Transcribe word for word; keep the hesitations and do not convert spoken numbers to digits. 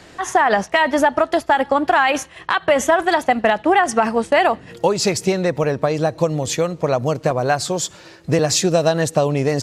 a las calles a protestar contra ICE a pesar de las temperaturas bajo cero. Hoy se extiende por el país la conmoción por la muerte a balazos de la ciudadana estadounidense